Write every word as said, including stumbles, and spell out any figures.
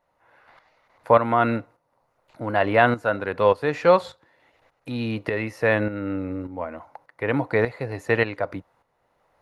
Forman una alianza entre todos ellos y te dicen, bueno, queremos que dejes de ser el capitán.